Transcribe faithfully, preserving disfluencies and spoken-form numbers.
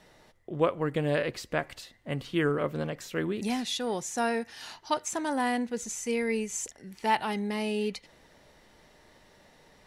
what we're going to expect and hear over the next three weeks. Yeah, sure. So Hot Summer Land was a series that I made